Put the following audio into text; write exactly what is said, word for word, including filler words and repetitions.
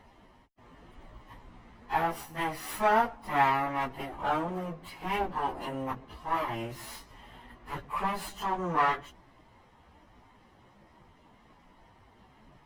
As they sat down at the only table in the place, the crystal merchant